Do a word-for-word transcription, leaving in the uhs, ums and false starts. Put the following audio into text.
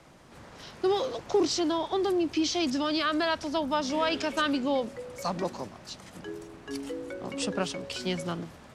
No bo, no kurczę, no on do mnie pisze i dzwoni, a Mela to zauważyła i kazała mi go zablokować. O, przepraszam, jakiś nieznany.